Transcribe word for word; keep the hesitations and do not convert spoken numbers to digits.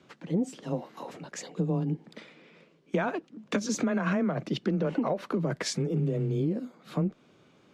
Prenzlau aufmerksam geworden? Ja, das ist meine Heimat. Ich bin dort hm. aufgewachsen in der Nähe von